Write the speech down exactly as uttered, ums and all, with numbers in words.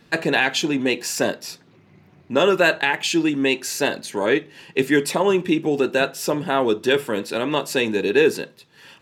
that can actually make sense. None of that actually makes sense, right? If you're telling people that that's somehow a difference, and I'm not saying that it isn't,